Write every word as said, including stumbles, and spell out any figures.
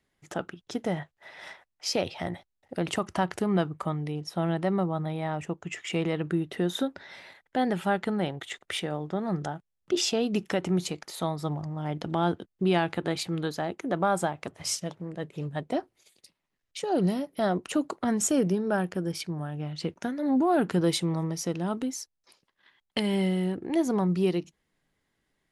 tabii ki de şey hani öyle çok taktığım da bir konu değil. Sonra deme bana ya çok küçük şeyleri büyütüyorsun. Ben de farkındayım küçük bir şey olduğunun da. Bir şey dikkatimi çekti son zamanlarda. Bazı, bir arkadaşım da özellikle de bazı arkadaşlarım da diyeyim hadi. Şöyle yani çok hani sevdiğim bir arkadaşım var gerçekten ama bu arkadaşımla mesela biz eee, ne zaman bir yere